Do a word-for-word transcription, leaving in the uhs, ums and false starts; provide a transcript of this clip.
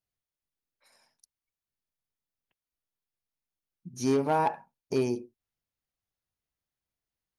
Lleva, eh,